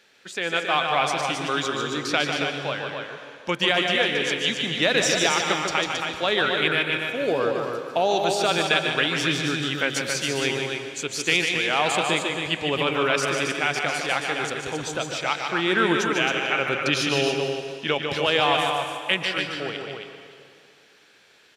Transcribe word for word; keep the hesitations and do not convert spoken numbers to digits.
Understand that thought process. Keegan Murray's a really exciting young player. But the idea is if you can get a Siakam type of player in N four, all of a sudden that raises your defensive ceiling substantially. I also think people have underestimated Pascal Siakam as a post-up shot creator, which would add a kind of additional, you know, playoff entry point.